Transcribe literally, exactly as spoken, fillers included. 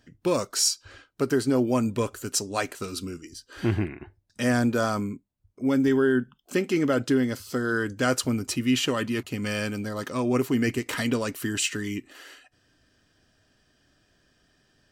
books, but there's no one book that's like those movies. Mm-hmm. And um, when they were thinking about doing a third, that's when the T V show idea came in, and they're like, oh, what if we make it kind of like Fear Street?